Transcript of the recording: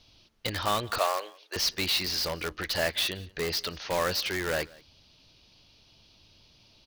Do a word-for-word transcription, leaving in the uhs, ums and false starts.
In Hong Kong, this species is under protection based on forestry regulations.